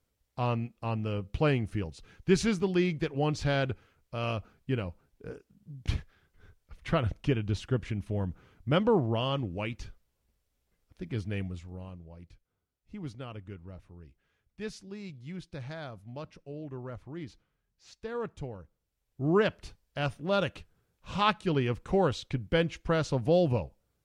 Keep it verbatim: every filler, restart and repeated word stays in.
on on the playing fields. This is the league that once had, uh, you know, uh, I'm trying to get a description for him. Remember Ron White? I think his name was Ron White. He was not a good referee. This league used to have much older referees. Steratore, ripped, athletic. Hockley, of course, could bench press a Volvo.